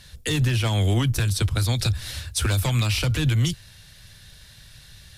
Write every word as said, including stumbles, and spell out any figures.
est déjà en route. Elle se présente sous la forme d'un chapelet de mix.